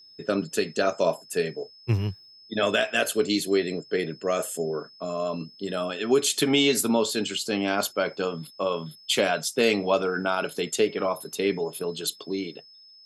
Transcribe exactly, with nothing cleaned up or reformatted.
them to take death off the table. Mm-hmm. You know, that that's what he's waiting with bated breath for, um, you know, which to me is the most interesting aspect of, of Chad's thing, whether or not if they take it off the table, if he'll just plead.